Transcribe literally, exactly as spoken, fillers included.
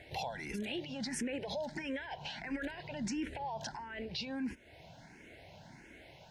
party. Maybe you just made the whole thing up, and we're not going to default on June